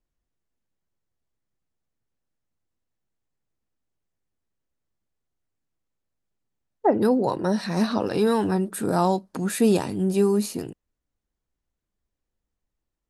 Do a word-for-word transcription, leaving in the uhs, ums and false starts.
感觉我们还好了，因为我们主要不是研究型。